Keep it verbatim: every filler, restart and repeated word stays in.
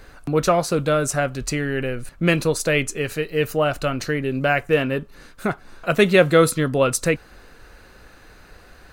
which also does have deteriorative mental states if if left untreated. And back then, it I think you have ghosts in your blood. Take